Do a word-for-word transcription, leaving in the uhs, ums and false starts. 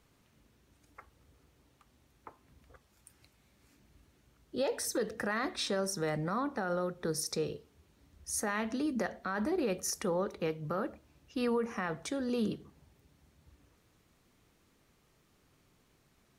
Eggs with cracked shells were not allowed to stay. Sadly, the other eggs told Egbert he would have to leave.